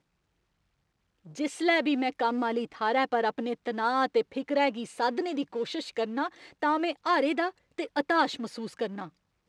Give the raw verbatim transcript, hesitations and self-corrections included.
जिसलै बी में कम्म आह्‌ली थाह्रै पर अपने तनाऽ ते फिकरै गी साद्धने दी कोशश करनां तां में हारे दा ते हताश मसूस करनां।